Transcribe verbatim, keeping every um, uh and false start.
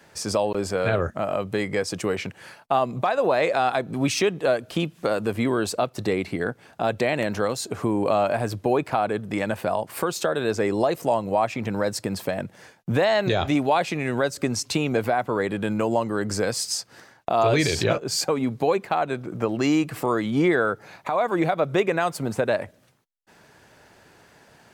This is always a, a big uh, situation. Um, by the way, uh, I, we should uh, keep uh, the viewers up to date here. Uh, Dan Andros, who uh, has boycotted the N F L, first started as a lifelong Washington Redskins fan. Then yeah. the Washington Redskins team evaporated and no longer exists. Uh, Deleted, so, yeah. So you boycotted the league for a year. However, you have a big announcement today.